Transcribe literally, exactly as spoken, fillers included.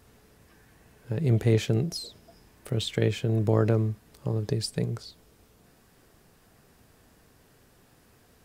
uh, impatience, frustration, boredom, all of these things.